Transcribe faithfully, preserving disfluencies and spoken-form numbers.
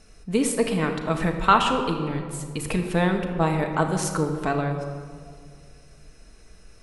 This account of her partial ignorance is confirmed by her other schoolfellows.